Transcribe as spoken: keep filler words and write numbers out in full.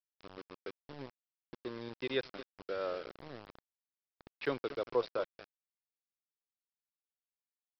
неинтересно, когда, в чем, когда просто